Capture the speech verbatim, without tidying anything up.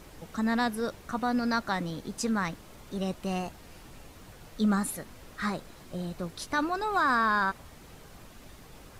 必ずカバンの中にいちまい入れています。はい。えーと、着たものは、